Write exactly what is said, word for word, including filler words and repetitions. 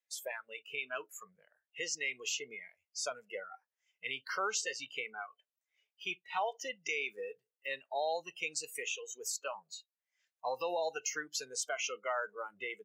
family came out from there. His name was Shimei, son of Gera, and he cursed as he came out. He pelted David and all the king's officials with stones. Although all the troops and the special guard were on David's